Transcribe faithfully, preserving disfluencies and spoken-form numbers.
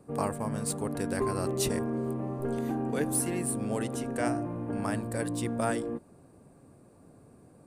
Performance করতে দেখা যাচ্ছে। Web series মরিচিকা, Mainkar চিপাই,